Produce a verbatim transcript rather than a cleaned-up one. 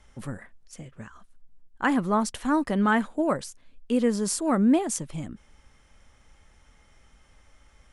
"Over," said Ralph. "I have lost Falcon, my horse. It is a sore mess of him."